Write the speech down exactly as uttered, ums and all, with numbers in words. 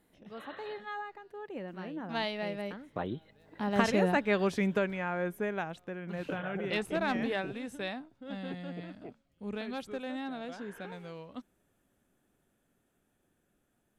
Gozategiren da kantu hori edo nahi nada? Bai, bai, bai. Bai. Jarri ezakegu sintonia bezala astelenetan hori. Ez erran bi aldiz, eh? Urrengo astelenean alaxe izanen dugu.